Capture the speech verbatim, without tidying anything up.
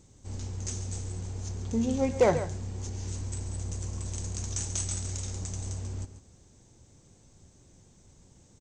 Yours is right there.